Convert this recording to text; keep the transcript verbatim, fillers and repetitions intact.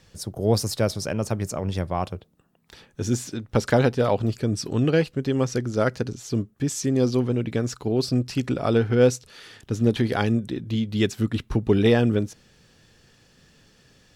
so groß, dass sich da was ändert, habe ich jetzt auch nicht erwartet. Es ist, Pascal hat ja auch nicht ganz unrecht mit dem, was er gesagt hat. Es ist so ein bisschen ja so, wenn du die ganz großen Titel alle hörst, das sind natürlich einen, die, die jetzt wirklich populären, wenn es